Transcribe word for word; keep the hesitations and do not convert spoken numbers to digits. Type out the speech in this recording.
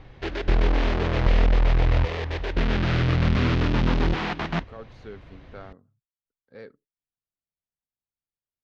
Couchsurfing, tá. É